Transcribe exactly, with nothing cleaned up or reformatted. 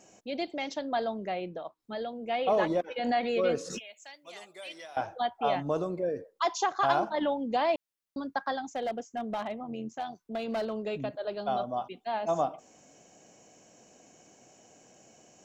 You did mention Malunggay, Doc. Malunggay, oh, lagi yeah, yan naririnig. Saan Malunggay, yan? Yeah. What yan? Uh, Malunggay. At saka huh? ang malunggay. Pumunta ka lang sa labas ng bahay mo, minsan may malunggay ka talagang mapupitas. Tama.